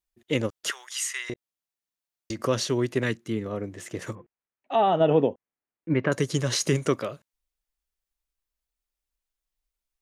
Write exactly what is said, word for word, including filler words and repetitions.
への競技性軸足を置いてないっていうのはあるんですけど。ああ、なるほど。メタ的な視点とか